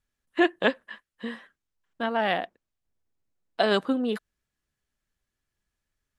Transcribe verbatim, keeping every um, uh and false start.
นั่นแหละเออเพิ่งมี